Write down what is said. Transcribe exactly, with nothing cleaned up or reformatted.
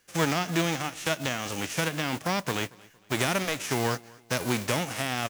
we're not doing hot shutdowns and we shut it down properly, we got to make sure that we don't have